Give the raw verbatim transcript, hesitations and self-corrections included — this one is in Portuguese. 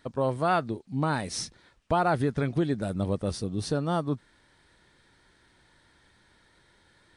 Aprovado, mas, para haver tranquilidade na votação do Senado,